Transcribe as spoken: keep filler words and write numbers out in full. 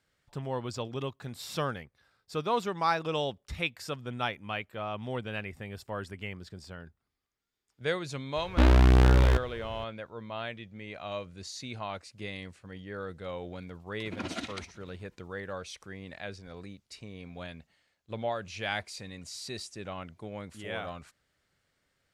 Baltimore was a little concerning. So those are my little takes of the night, Mike, uh, more than anything as far as the game is concerned. There was a moment early, early on that reminded me of the Seahawks game from a year ago when the Ravens first really hit the radar screen as an elite team, when Lamar Jackson insisted on going for yeah. it on